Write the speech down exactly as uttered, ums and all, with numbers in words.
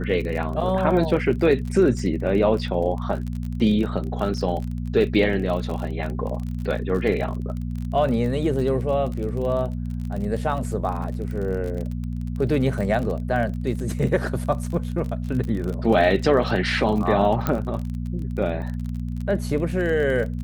这个样子，哦、他们就是对自己的要求很低很宽松，对别人的要求很严格，对，就是这个样子。哦，你的意思就是说，比如说啊，你的上司吧，就是会对你很严格，但是对自己也很放松，是吧？是这意思吗？对，就是很双标。啊、对，那岂不是